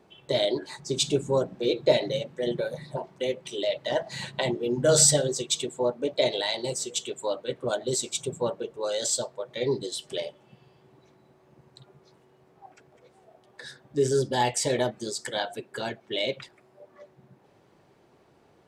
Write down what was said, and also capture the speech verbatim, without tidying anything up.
ten, sixty-four bit and April update later, and Windows seven sixty-four bit and Linux sixty-four bit. Only sixty-four bit O S supported in display. This is back side of this graphic card plate.